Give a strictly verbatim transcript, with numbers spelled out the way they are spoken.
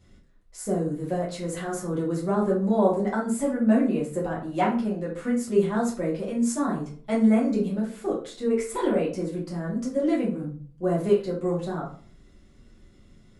So the virtuous householder was rather more than unceremonious about yanking the princely housebreaker inside and lending him a foot to accelerate his return to the living room, where Victor brought up.